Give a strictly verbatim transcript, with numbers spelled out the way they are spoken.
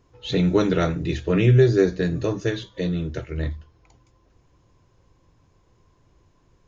Se encuentran disponibles desde entonces en Internet.